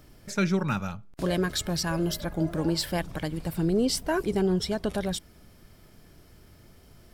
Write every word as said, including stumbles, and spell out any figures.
aquesta jornada. Volem expressar el nostre compromís ferm per la lluita feminista i denunciar totes les